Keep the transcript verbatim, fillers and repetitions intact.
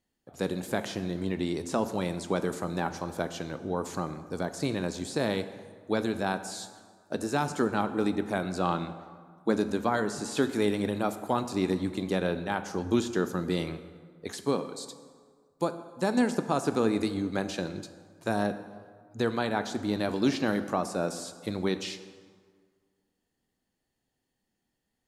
that infection immunity itself wanes, whether from natural infection or from the vaccine. And as you say, whether that's a disaster or not really depends on whether the virus is circulating in enough quantity that you can get a natural booster from being exposed. But then there's the possibility that you mentioned that there might actually be an evolutionary process in which